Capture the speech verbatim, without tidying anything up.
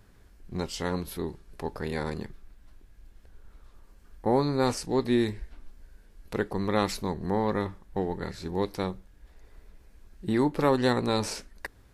na čamcu pokajanja. On nas vodi preko mračnog mora ovoga života i upravlja nas